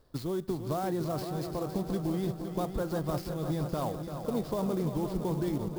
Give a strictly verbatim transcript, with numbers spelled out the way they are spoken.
dezoito várias ações para contribuir com a preservação ambiental, como informa Lindolfo Cordeiro.